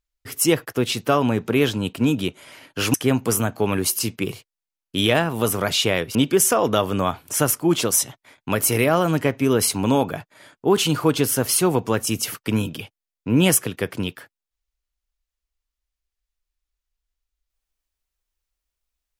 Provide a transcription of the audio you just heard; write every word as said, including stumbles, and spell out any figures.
Тех, кто читал мои прежние книги, жм, с кем познакомлюсь теперь. Я возвращаюсь. Не писал давно, соскучился. Материала накопилось много. Очень хочется все воплотить в книги. Несколько книг.